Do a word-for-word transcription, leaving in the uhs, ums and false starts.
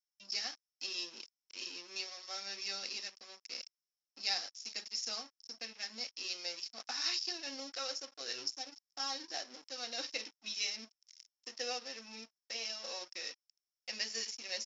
y ya, y, y mi mamá me vio y era como que ya cicatrizó súper grande y me dijo, ay, ahora nunca vas a poder usar falda, no te van a ver bien, se te va a ver muy feo, o que en vez de decirme